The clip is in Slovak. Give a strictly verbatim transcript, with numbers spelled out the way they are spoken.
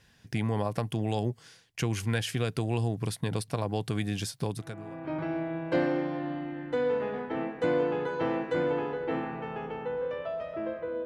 týmu a mal tam tú úlohu, čo už v Nashville tú úlohu proste nedostala, bolo to vidieť, že sa to odzrkadlilo.